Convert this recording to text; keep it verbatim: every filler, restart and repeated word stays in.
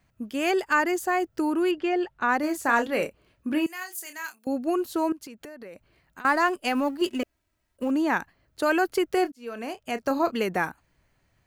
ᱜᱮᱞ ᱟᱨᱮ ᱥᱟᱭ ᱛᱩᱨᱩᱭ ᱜᱮᱞ ᱟᱨᱮ ᱥᱟᱞ ᱨᱮ ᱢᱨᱤᱱᱟᱞ ᱥᱮᱱᱟᱜ ᱵᱷᱩᱵᱚᱱ ᱥᱳᱢ ᱪᱤᱛᱟᱹᱨ ᱨᱮ ᱟᱲᱟᱝ ᱮᱢᱚᱜᱤᱡ ᱞᱮᱠᱟᱛᱮ ᱩᱱᱤᱭᱟᱜ ᱪᱚᱞᱚᱛ ᱪᱤᱛᱟᱹᱨ ᱡᱤᱭᱚᱱᱮ ᱮᱛᱚᱦᱚᱵ ᱞᱮᱫᱟ ᱾